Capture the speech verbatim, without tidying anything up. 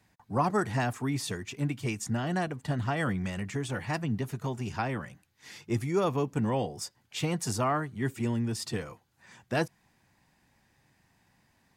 Robert Half research indicates nine out of ten hiring managers are having difficulty hiring. If you have open roles, chances are you're feeling this too. That's